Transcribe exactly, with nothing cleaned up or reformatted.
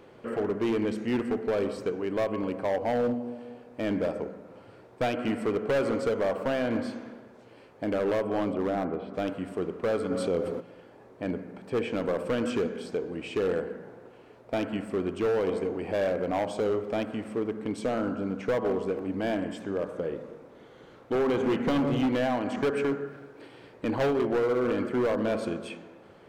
to be in this beautiful place that we lovingly call home and Bethel. Thank you for the presence of our friends and our loved ones around us. Thank you for the presence of and the petition of our friendships that we share. Thank you for the joys that we have, and also thank you for the concerns and the troubles that we manage through our faith. Lord, as we come to you now in Scripture, in Holy Word, and through our message,